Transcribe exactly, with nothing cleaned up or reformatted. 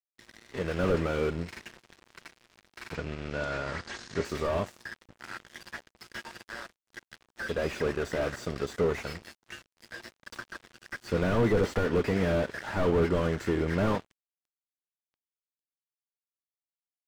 in another mode when uh, this is off, it actually just adds some distortion. So now we got to start looking at how we're going to mount